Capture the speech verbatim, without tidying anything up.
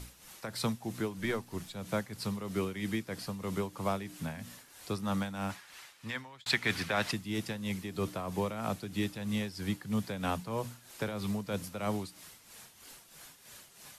tak som kúpil biokurčatá. Keď som robil ryby, tak som robil kvalitné. To znamená, nemôžete, keď dáte dieťa niekde do tábora a to dieťa nie je zvyknuté na to, teraz mu dať zdravú